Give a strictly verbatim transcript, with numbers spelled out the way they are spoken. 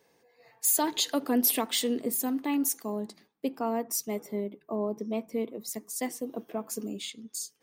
Such a construction is sometimes called Picard's method or the method of successive approximations.